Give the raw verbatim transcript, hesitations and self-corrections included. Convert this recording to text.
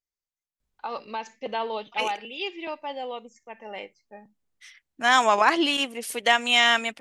Ao- Mas pedalou ao Aí- ar livre ou pedalou a bicicleta elétrica? Não, ao ar livre. Fui dar minha, minha